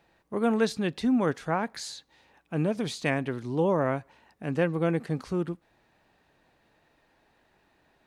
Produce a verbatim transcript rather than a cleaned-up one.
We're going to listen to two more tracks, another standard, Laura, and then we're going to conclude